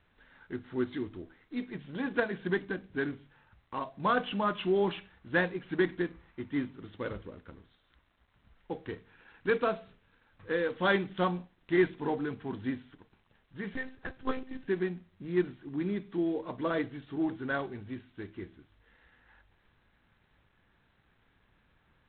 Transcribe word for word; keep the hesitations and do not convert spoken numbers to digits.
for C O two. If it's less than expected, there is uh, much, much worse than expected, it is respiratory alkalosis. Okay, let us uh, find some case problem for this. This is at twenty-seven years. We need to apply these rules now in these uh, cases.